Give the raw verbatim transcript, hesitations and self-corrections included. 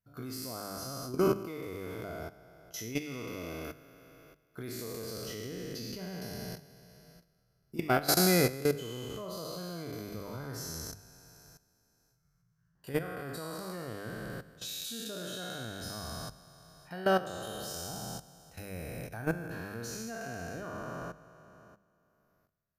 그리스도와 의롭게 죄인으로 그리스도께서 죄를 짓게 하는 이 말씀의 좀 풀어서 설명해 드리도록 하겠습니다. 개역 개정 성경은 십칠 절을 시작하면서 헬라어 저주로서 대라는 단어를 생략했는데요.